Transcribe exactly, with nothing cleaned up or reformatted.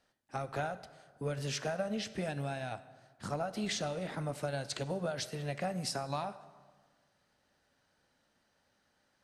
هاوکات وەرزشکارانیش پێیان وایە خەڵاتی شاوەی حەمەفەرج کە بۆ باشترینەکانی ساڵە